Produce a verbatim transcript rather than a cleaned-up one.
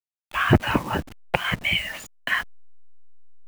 father was Burmese and